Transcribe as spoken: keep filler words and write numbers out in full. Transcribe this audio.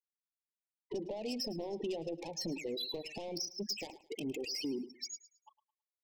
The bodies of all the other passengers were found still strapped in their seats.